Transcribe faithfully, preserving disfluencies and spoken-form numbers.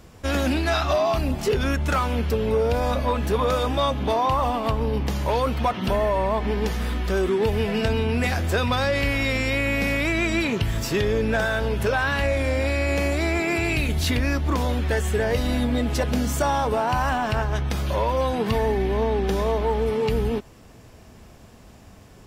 ôn chữ trong tung ôn thưa móc bong ôn bắt bong thơ ruộng nâng nẹ thơ mấy chữ nàng thay chữ pruông ta sấy miền chân xa va oh oh oh oh